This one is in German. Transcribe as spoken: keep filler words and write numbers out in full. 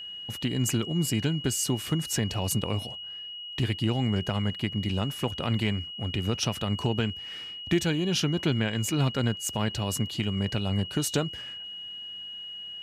auf die Insel umsiedeln bis zu fünfzehntausend Euro. Die Regierung will damit gegen die Landflucht angehen und die Wirtschaft ankurbeln. Die italienische Mittelmeerinsel hat eine zweitausend Kilometer lange Küste.